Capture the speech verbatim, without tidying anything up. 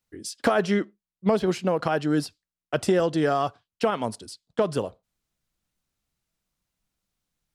Kaiju, most people should know what kaiju is. A T L D R, giant monsters. Godzilla.